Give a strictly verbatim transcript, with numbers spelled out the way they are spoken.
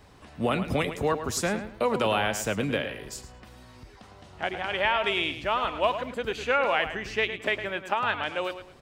one point four percent over the last seven days. Howdy, howdy, howdy. John, welcome to the show. I appreciate you taking the time. I know it